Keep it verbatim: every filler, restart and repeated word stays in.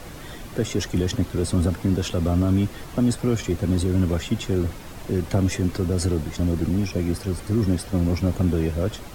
Te ścieżki leśne, które są zamknięte szlabanami, tam jest prościej, tam jest jeden właściciel, tam się to da zrobić na Modrymnie, że jak jest z różnych stron można tam dojechać.